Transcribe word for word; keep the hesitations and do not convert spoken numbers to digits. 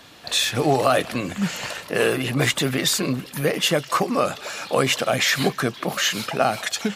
Hoheiten, äh, ich möchte wissen, welcher Kummer euch drei schmucke Burschen plagt.